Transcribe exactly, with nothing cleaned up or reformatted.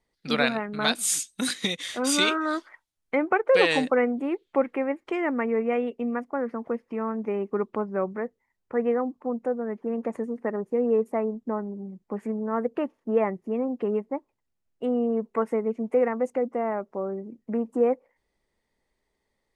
duran duran más. más. Sí, Ajá. En parte lo pe comprendí porque ves que la mayoría, y y más cuando son cuestión de grupos de hombres, pues llega un punto donde tienen que hacer su servicio y es ahí donde, pues si no de que quieran, tienen que irse y pues se desintegran. Ves que ahorita pues B T S